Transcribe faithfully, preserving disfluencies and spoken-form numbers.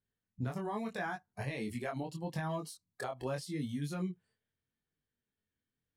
Nothing wrong with that. Hey, if you got multiple talents, God bless you. Use them.